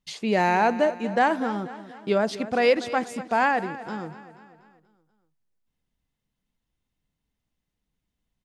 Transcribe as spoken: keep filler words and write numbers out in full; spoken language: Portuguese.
Desfiada e da RAM. E eu acho que para eles participarem. Ah,